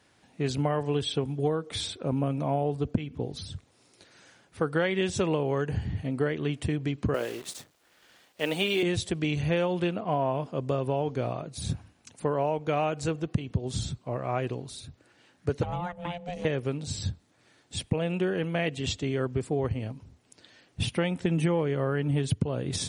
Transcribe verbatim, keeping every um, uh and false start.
his marvelous works among all the peoples. For great is the Lord, and greatly to be praised. And he is to be held in awe above all gods. For all gods of the peoples are idols. But the Lord made the heavens. Splendor and majesty are before him. Strength and joy are in his place.